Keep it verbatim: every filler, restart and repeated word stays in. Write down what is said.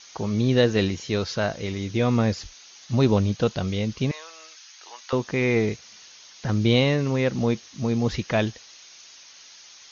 comida es deliciosa, el idioma es muy bonito también, tiene un, un toque también muy, her- muy, muy musical.